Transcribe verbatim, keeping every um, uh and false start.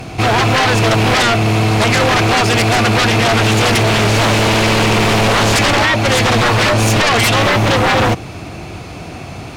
The hot water is going to pull out, and you don't want to cause any kind of burning damage to anyone yourself. Once you're going to open it, you're going to go real slow. You don't open it right away.